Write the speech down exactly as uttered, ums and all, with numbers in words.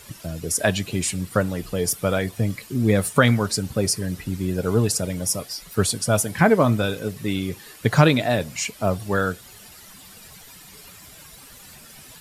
uh, this education-friendly place. But I think we have frameworks in place here in P V that are really setting us up for success and kind of on the the, the cutting edge of where